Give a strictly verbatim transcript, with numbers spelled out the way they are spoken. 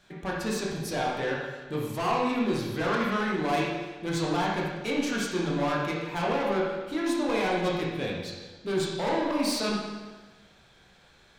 participants out there. The volume is very, very light. There's a lack of interest in the market. However, here's the way I look at things. There's always some